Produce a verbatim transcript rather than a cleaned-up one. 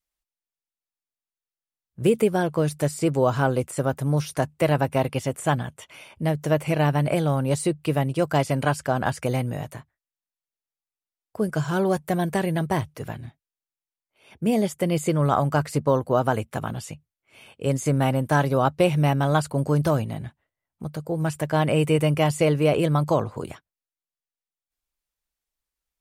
Vitivalkoista sivua hallitsevat mustat teräväkärkiset sanat näyttävät heräävän eloon ja sykkivän jokaisen raskaan askeleen myötä. Kuinka haluat tämän tarinan päättyvän? Mielestäni sinulla on kaksi polkua valittavanasi. Ensimmäinen tarjoaa pehmeämmän laskun kuin toinen, mutta kummastakaan ei tietenkään selviä ilman kolhuja.